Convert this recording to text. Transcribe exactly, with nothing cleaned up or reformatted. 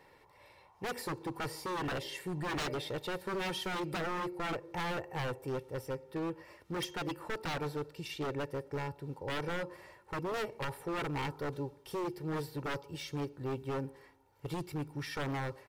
Megszoktuk a széles, függőleges ecsetvonásait, de olykor el eltért ezektől, most pedig határozott kísérletet látunk arra, hogy ne a formát adó két mozdulat ismétlődjön ritmikusan a